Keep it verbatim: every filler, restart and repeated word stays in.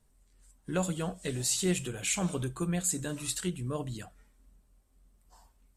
Lorient est le siège de la Chambre de commerce et d'industrie du Morbihan.